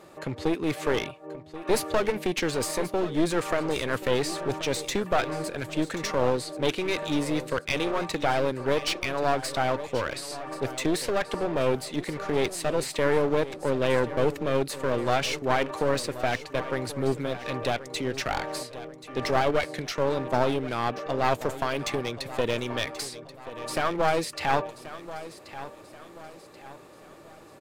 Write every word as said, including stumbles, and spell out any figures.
completely free. This plugin features a simple, user-friendly interface with just two buttons and a few controls, making it easy for anyone to dial in rich, analog-style chorus. With two selectable modes, you can create subtle stereo width or layer both modes for a lush, wide chorus effect that brings movement and depth to your tracks. The dry-wet control and volume knob allow for fine-tuning to fit any mix. Sound-wise, Talc